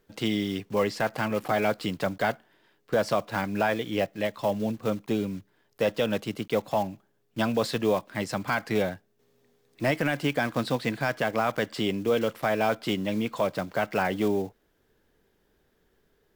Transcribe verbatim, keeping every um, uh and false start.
ที่บริษัททางรถไฟลาวจีนจำกัดเพื่อสอบถามรายละเอียดและข้อมูลเพิ่มเติมแต่เจ้าหน้าที่ที่เกี่ยวข้องยังบ่สะดวกให้สัมภาษณ์เทื่อในขณะที่การขนส่งสินค้าจากลาวไปจีนด้วยรถไฟลาวจีนยังมีข้อจำกัดหลายอยู่